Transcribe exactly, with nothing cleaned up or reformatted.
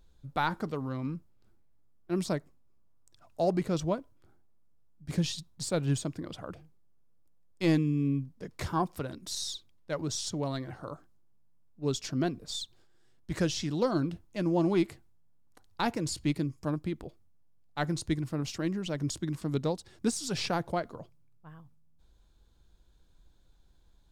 back of the room. And I'm just like, all because what? Because she decided to do something that was hard. And the confidence that was swelling at her was tremendous. Because she learned in one week, I can speak in front of people. I can speak in front of strangers. I can speak in front of adults. This is a shy, quiet girl. Wow.